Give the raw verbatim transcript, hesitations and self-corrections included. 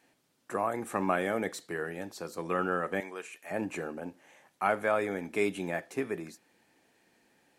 Drawing from my own experience as a learner of English and German, I value engaging activities